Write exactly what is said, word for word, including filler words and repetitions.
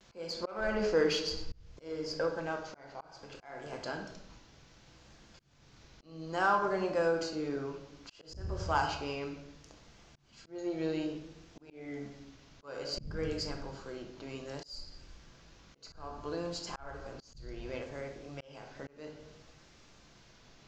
Okay, so what we're going to do first is open up Firefox, which I already have done. Now we're going to go to just a simple Flash game. It's really, really weird, but it's a great example for doing this. It's called Bloons Tower Defense three. You may have heard, you may have heard of it.